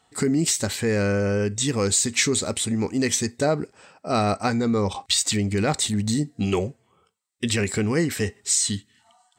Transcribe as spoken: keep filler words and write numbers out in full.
comics t'a fait euh, dire cette chose absolument inacceptable à, à Namor. Puis Steven Gellert, il lui dit non. Et Jerry Conway, il fait si.